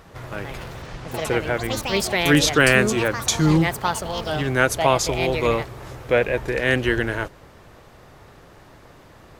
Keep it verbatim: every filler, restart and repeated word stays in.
Like instead of having three strands, three strands you have two. And that's possible. Though, even that's possible, though. But at the end, you're gonna have.